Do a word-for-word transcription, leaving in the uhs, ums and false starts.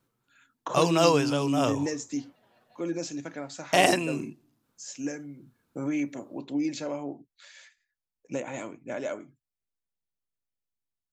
oh no is oh no الناس دي كل الناس اللي فاكره نفسها حاجه سلام ريبر وطويل شبهه لا عليه قوي لا عليه قوي